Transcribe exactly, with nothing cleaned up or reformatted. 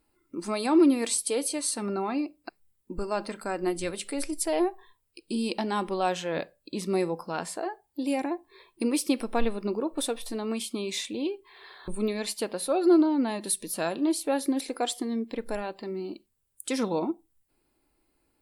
В моем университете со мной была только одна девочка из лицея, и она была же из моего класса, Лера, и мы с ней попали в одну группу, собственно, мы с ней шли в университет осознанно на эту специальность, связанную с лекарственными препаратами. Тяжело.